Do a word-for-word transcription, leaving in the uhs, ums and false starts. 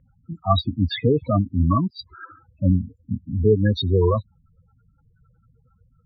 als je iets geeft aan iemand, en veel mensen zeggen, wat,